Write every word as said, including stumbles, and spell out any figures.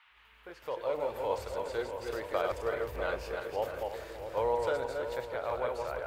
Please call oh one four seven two, three five three, nine six one, or alternatively check out our website